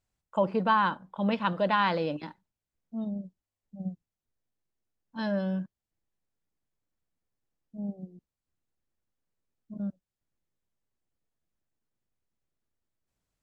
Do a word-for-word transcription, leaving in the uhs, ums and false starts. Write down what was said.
เขาคิดว่าเขาไม่ทำก็ได้อะไรอย่างเงี้ยอืมอืมเอออืมอืม